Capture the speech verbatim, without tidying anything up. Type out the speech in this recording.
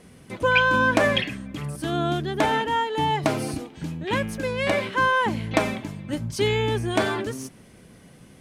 So that I left, so let me hide the tears and the